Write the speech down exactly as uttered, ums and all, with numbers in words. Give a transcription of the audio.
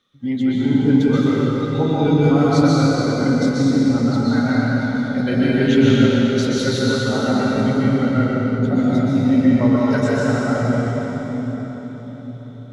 means we move into a whole new concept of advancing on this planet, and then the vision of the success of our planet, and we can